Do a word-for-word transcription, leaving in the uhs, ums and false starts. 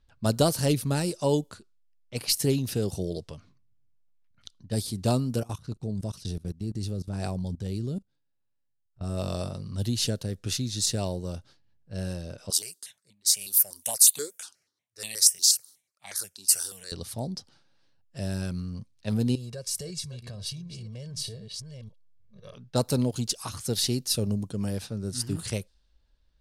Maar dat heeft mij ook extreem veel geholpen. Dat je dan erachter komt, wacht eens even, dit is wat wij allemaal delen. Uh, Richard heeft precies hetzelfde uh, als ik. In de zin van dat stuk. De rest is eigenlijk niet zo heel relevant. Um, en wanneer je dat steeds meer kan zien in mensen, dat er nog iets achter zit, zo noem ik hem even, dat is mm-hmm. natuurlijk gek.